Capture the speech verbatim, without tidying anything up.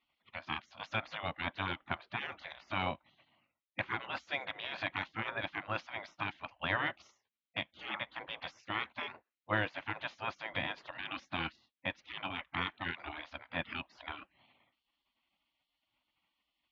because that's essentially what my job comes down to. So if I'm listening to music, I find that if I'm listening to stuff with lyrics, it kind of can be distracting, whereas if I'm just listening to instrumental stuff, it's kind of like background noise, and it helps, you know.